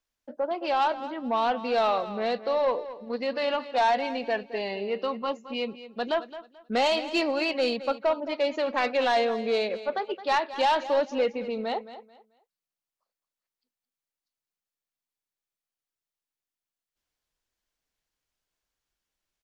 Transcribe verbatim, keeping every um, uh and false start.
पता है कि यार मुझे मार दिया। मैं तो, मुझे तो ये लोग प्यार ही नहीं करते हैं, ये तो बस ये, मतलब मैं इनकी हुई नहीं, पक्का मुझे कहीं से उठा के लाए होंगे। पता नहीं क्या क्या सोच लेती थी मैं।